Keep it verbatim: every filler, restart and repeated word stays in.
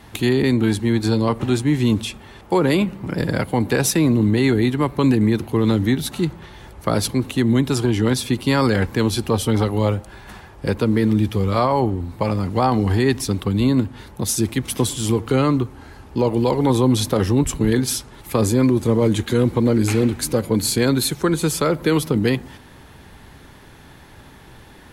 que em dois mil e dezenove para dois mil e vinte. Porém, é, acontecem no meio aí de uma pandemia do coronavírus que faz com que muitas regiões fiquem em alerta. Temos situações agora é, também no litoral, Paranaguá, Morretes, Antonina. Nossas equipes estão se deslocando. Logo, logo nós vamos estar juntos com eles, fazendo o trabalho de campo, analisando o que está acontecendo. E se for necessário, temos também